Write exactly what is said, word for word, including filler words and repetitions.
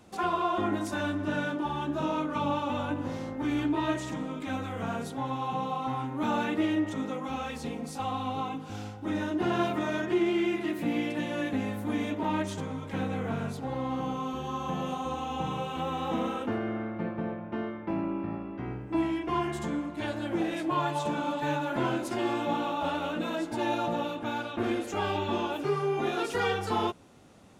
Down and send them on the run. We march together as one, right into the rising sun. We'll never be defeated if we march together as one. We march together, we march together until until the battle is won. We'll trample.